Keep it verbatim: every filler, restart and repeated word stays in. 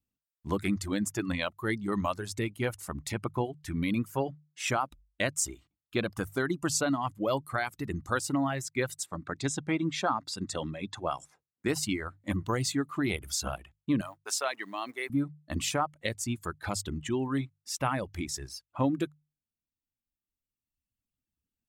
Looking to instantly upgrade your Mother's Day gift from typical to meaningful? Shop Etsy. Get up to thirty percent off well-crafted and personalized gifts from participating shops until May twelfth. This year, embrace your creative side. You know, the side your mom gave you. And shop Etsy for custom jewelry, style pieces, home decor.